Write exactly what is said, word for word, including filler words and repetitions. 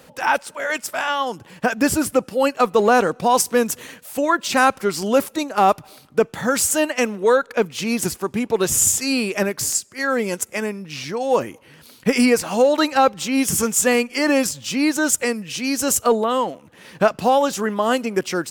That's where it's found. This is the point of the letter. Paul spends four chapters lifting up the person and work of Jesus for people to see and experience and enjoy. He is holding up Jesus and saying, it is Jesus and Jesus alone. Uh, Paul is reminding the church